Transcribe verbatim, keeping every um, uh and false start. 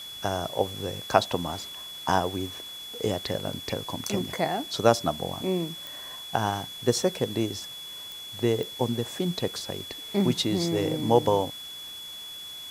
uh, of the customers are with Airtel and Telecom Kenya. Okay. So that's number one. Mm. Uh, the second is the on the fintech side, mm-hmm. which is the mobile